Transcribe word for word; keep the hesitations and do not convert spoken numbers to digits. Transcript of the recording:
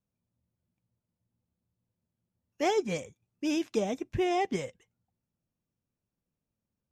Well then, we've got a problem.